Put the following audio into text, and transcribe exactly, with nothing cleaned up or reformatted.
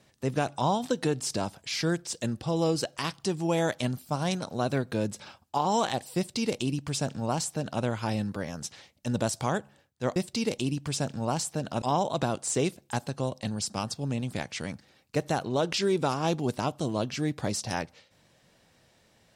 They've got all the good stuff, shirts and polos, activewear and fine leather goods, all at fifty to eighty percent less than other high-end brands. And the best part? They're fifty to eighty percent less than all about safe, ethical, and responsible manufacturing. Get that luxury vibe without the luxury price tag.